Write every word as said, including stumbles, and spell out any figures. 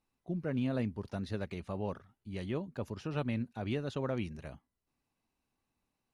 Comprenia la importància d'aquell favor, i allò que forçosament havia de sobrevindre.